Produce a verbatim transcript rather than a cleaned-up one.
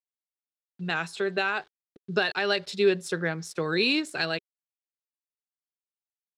mastered that, but I like to do Instagram stories. I like